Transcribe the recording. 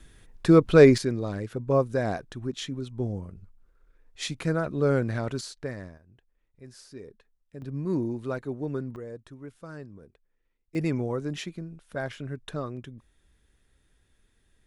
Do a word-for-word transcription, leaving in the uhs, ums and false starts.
to a place in life above that to which she was born. She cannot learn how to stand and sit and move like a woman bred to refinement, any more than she can fashion her tongue to